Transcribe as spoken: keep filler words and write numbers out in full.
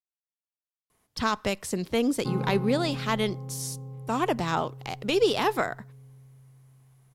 topics and things that you I really hadn't thought about, maybe ever.